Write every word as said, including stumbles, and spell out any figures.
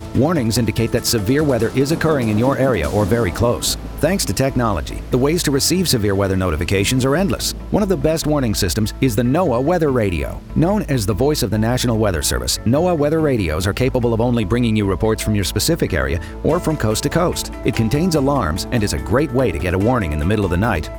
Warnings indicate that severe weather is occurring in your area or very close. Thanks to technology, the ways to receive severe weather notifications are endless. One of the best warning systems is the NOAA Weather Radio. Known as the voice of the National Weather Service, NOAA Weather Radios are capable of only bringing you reports from your specific area or from coast to coast. It contains alarms and is a great way to get a warning in the middle of the night